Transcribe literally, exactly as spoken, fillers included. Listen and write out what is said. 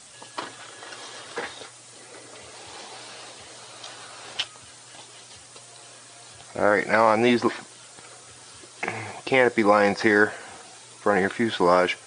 Alright, now on these canopy lines here in front of your fuselage,